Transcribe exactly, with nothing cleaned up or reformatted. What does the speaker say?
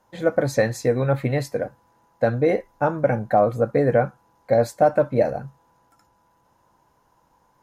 Afegeix la presència d'una finestra, també amb brancals de pedra, que està tapiada.